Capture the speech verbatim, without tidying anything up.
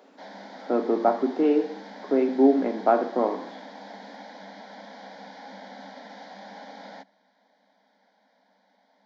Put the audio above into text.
Herbal Bak Kut Teh, Kueh Bom and Butter Prawns.